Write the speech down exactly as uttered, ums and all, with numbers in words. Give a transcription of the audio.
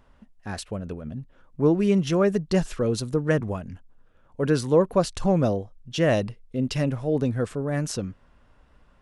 asked one of the women. "Will we enjoy the death throes of the Red One? Or does Lorquas Tomel, Jed, intend holding her for ransom?"